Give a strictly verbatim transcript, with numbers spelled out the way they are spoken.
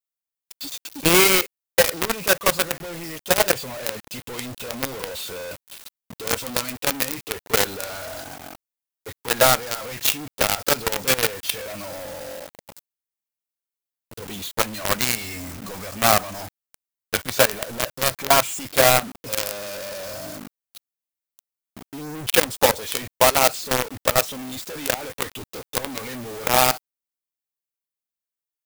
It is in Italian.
E l'unica cosa che puoi visitare sono, è tipo Intramuros, dove fondamentalmente è quella, è quell'area recintata dove c'erano, dove gli spagnoli governavano. Per cui sai, la, la, la classica, eh, c'è un spot, c'è il palazzo, il palazzo ministeriale, poi tutto attorno le mura